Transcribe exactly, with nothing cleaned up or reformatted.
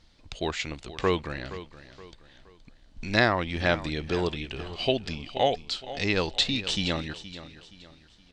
portion of the program. Now you have the ability to hold the Alt A L T key on your